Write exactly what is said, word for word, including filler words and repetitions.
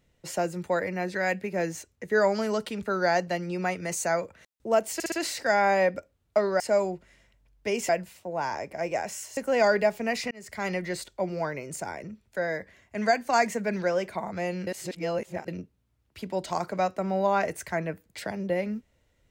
It's as important as red, because if you're only looking for red, then you might miss out. Let's just describe a red. So, base red flag, I guess. Basically, our definition is kind of just a warning sign for, and red flags have been really common. And people talk about them a lot. It's kind of trending.